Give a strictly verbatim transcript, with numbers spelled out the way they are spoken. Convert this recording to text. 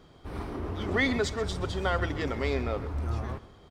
You're reading the scriptures, but you're not really getting the meaning of it. Uh-huh.